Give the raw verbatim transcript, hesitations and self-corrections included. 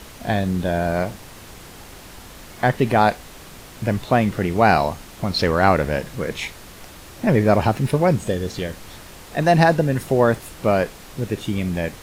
and uh, actually got them playing pretty well once they were out of it, which yeah, maybe that'll happen for Wednesday this year. And then had them in fourth, but with a team that